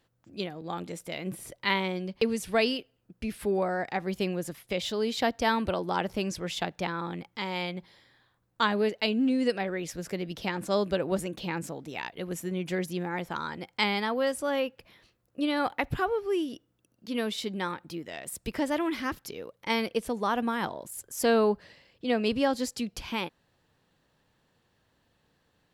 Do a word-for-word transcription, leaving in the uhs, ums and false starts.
you know, long distance. And it was right before everything was officially shut down, but a lot of things were shut down. And I was, I knew that my race was going to be canceled, but it wasn't canceled yet. It was the New Jersey Marathon. And I was like, you know, I probably, you know, should not do this because I don't have to. And it's a lot of miles. So, you know, maybe I'll just do ten.